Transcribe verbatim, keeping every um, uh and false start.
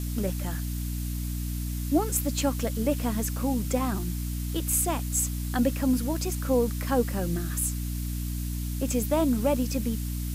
liquor. Once the chocolate liquor has cooled down, it sets and becomes what is called cocoa mass. It is then ready to be